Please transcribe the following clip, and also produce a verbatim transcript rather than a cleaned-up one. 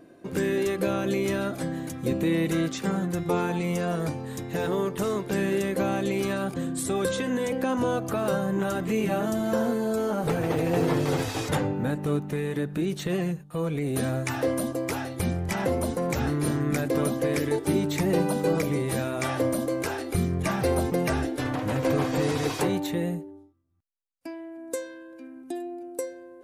पे ये गालियां, ये तेरी चांद बालियां है होठों पे ये गालियां, सोचने का मौका ना दिया है। मैं तो तेरे पीछे हो लिया, मैं तो तेरे पीछे हो लिया, मैं तो तेरे पीछे